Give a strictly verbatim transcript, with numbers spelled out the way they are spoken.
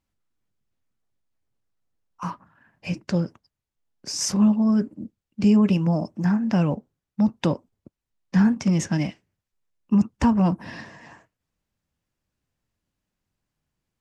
あ、えっと、それよりも、なんだろう。もっと、なんていうんですかね。もう多分、